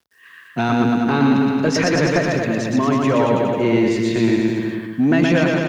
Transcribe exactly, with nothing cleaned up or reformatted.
Um, and as head of effectiveness, my job is to measure